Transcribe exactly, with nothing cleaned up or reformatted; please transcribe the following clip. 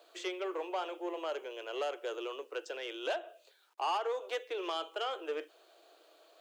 விஷயங்கள் ரொம்ப அனுகூலமா இருக்குங்க, நல்லா இருக்கு, அதுல ஒன்றும் பிரச்சனை இல்லை. ஆரோக்கியத்தில் மாத்திரம் இந்த